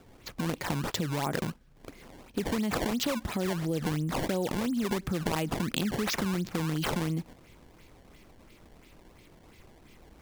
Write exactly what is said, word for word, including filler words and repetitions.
when it comes to water. It's an essential part of living, so I'm here to provide some interesting information